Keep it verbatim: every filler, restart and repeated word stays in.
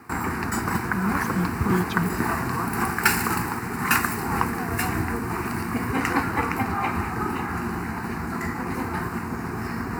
Можно видео?